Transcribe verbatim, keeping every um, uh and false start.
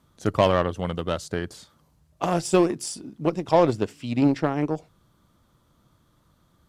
So Colorado is one of the best states? Uh, so it's, what they call it is the feeding triangle.